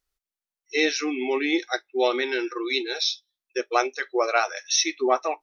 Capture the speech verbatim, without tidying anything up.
És un molí actualment en ruïnes, de planta quadrada, situat al